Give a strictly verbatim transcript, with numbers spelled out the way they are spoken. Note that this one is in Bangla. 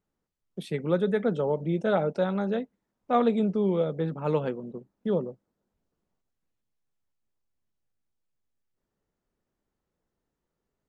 তো সেগুলো যদি একটা জবাবদিহিতার আয়তায় আনা যায়, তাহলে কিন্তু আহ, বেশ ভালো হয় বন্ধু, কি বলো?